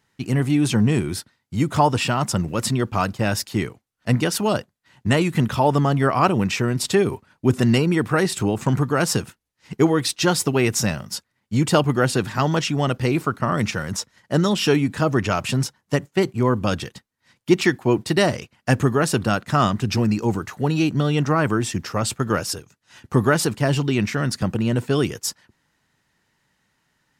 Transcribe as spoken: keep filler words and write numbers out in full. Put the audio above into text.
Interviews or news, you call the shots on what's in your podcast queue. And guess what? Now you can call them on your auto insurance too with the Name Your Price tool from Progressive. It works just the way it sounds. You tell Progressive how much you want to pay for car insurance, and they'll show you coverage options that fit your budget. Get your quote today at Progressive dot com to join the over twenty-eight million drivers who trust Progressive. Progressive Casualty Insurance Company and Affiliates.